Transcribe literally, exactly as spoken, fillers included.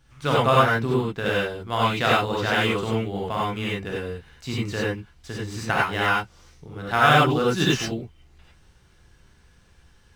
这种高难度的贸易架构下，又有中国方面的竞争，甚至是打压，我们台湾要如何自处？